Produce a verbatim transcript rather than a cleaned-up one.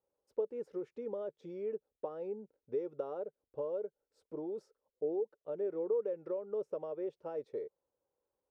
વનસ્પતિ સૃષ્ટિમાં ચીડ, પાઇન, દેવદાર, ફર, spruce, okay અને રોડોડેન્ડ્રોનનો સમાવેશ થાય છે.